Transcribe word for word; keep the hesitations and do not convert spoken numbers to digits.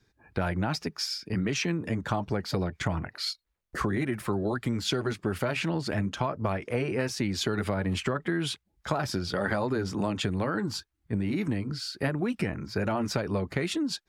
diagnostics, emission, and complex electronics. Created for working service professionals and taught by A S E-certified instructors, classes are held as lunch and learns in the evenings and weekends at on-site locations